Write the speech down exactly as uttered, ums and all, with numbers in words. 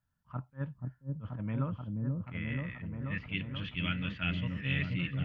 Harper, dos gemelos, gemelos, que gemelos, esquivando esas once y